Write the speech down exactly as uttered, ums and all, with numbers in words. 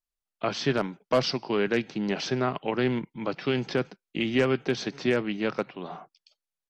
Hasieran pasoko eraikina zena orain batzuentzat hilabetez etxea bilakatu da.